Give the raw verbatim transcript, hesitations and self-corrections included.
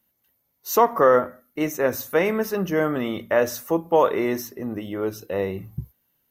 Soccer is as famous in Germany as football is in the U S A.